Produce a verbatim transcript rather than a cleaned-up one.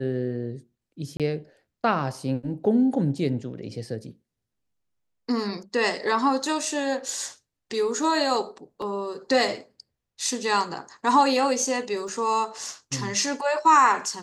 一些大型公共建筑的一些设计。嗯，对，然后就是比如说也有呃，对，是这样的，然后也有一些比如说城嗯市规划层